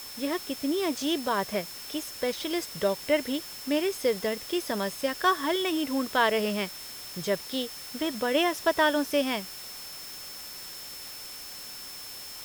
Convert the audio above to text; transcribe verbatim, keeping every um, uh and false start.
यह कितनी अजीब बात है कि स्पेशलिस्ट डॉक्टर भी मेरे सिरदर्द की समस्या का हल नहीं ढूंढ पा रहे हैं, जबकि वे बड़े अस्पतालों से हैं।